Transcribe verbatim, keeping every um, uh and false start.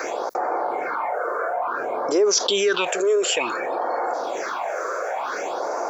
Девушки едут в Мюнхен.